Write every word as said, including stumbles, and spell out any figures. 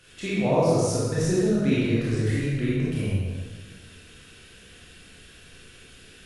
She was as submissive and obedient as if he had been the king.